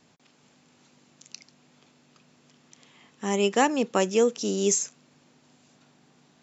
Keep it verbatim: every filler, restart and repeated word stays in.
оригами поделки из